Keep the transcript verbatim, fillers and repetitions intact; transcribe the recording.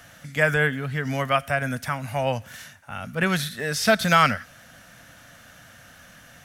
together. You'll hear more about that in the town hall. Uh, but it was uh, such an honor.